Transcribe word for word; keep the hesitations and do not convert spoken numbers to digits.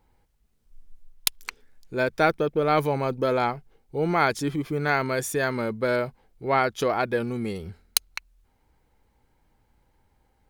Le takpekpe la vɔ megbe la, woma atsi ƒuƒui na ame sia ame be woatsɔ aɖe nu mee.